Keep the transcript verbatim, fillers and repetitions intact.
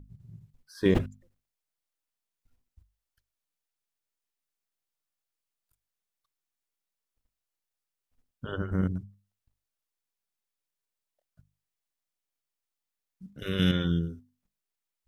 Sì, mhm. Mm.